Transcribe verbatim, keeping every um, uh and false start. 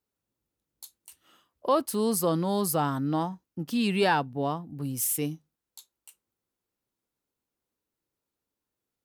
Otu ụzọ n'ụzọ anọ nke iri abụọ bụ ise.